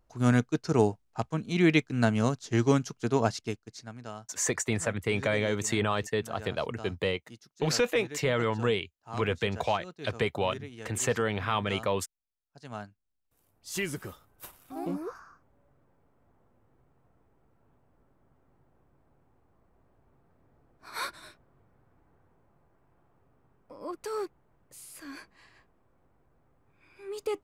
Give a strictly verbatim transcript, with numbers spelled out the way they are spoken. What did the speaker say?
공연을 끝으로 바쁜 일요일이 끝나며 즐거운 축제도 아쉽게 끝이 납니다. sixteen seventeen going over to United, I think that would have been big. Also think Thierry Henry would have been quite a big one, considering how many goals. 하지만 시즈카. 오토さん見て